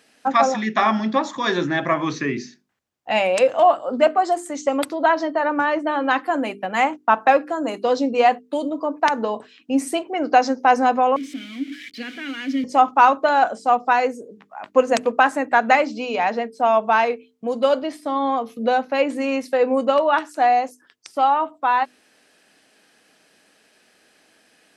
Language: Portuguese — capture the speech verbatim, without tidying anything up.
facilitar muito as coisas, né, para vocês. É, depois desse sistema, tudo a gente era mais na, na caneta, né? Papel e caneta. Hoje em dia é tudo no computador. Em cinco minutos a gente faz uma evolução, já está lá, a gente só falta, só faz, por exemplo, o paciente está dez dias, a gente só vai, mudou de som, fez isso, fez, mudou o acesso, só faz